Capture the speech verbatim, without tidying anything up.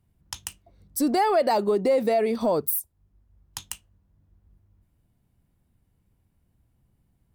Today weather go dey very hot.